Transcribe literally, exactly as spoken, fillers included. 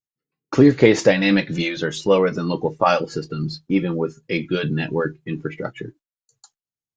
ClearCase dynamic views are slower than local file systems, even with a good network infrastructure.